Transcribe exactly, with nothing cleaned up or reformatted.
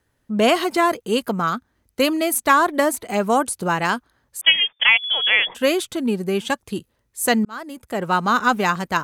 બે હજાર એકમાં તેમને સ્ટારડસ્ટ એવોર્ડ્સ દ્વારા શ્રેષ્ઠ નિર્દેશકથી સન્માનિત કરવામાં આવ્યા હતા.